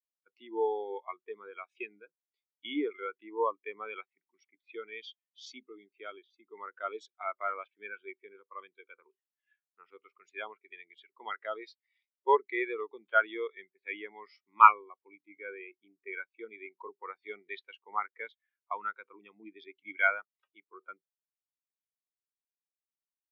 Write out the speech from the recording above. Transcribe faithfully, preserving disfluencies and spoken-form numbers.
relativo al tema de la Hacienda y el relativo al tema de las circunscripciones sí provinciales, sí comarcales para las primeras elecciones al Parlamento de Cataluña. Nosotros consideramos que tienen que ser comarcales porque de lo contrario empezaríamos mal la política de integración y de incorporación de estas comarcas a una Cataluña muy desequilibrada y por lo tanto